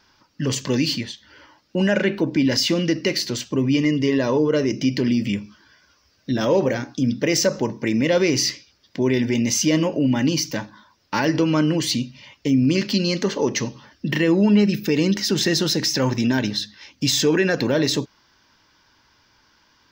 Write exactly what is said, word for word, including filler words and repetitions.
Los prodigios, una recopilación de textos, provienen de la obra de Tito Livio. La obra, impresa por primera vez por el veneciano humanista Aldo Manuzzi en mil quinientos ocho, reúne diferentes sucesos extraordinarios y sobrenaturales